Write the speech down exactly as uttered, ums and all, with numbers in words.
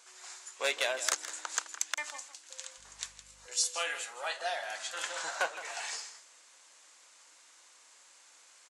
Wait, guys. Careful. There's spiders right there, actually. Look at that.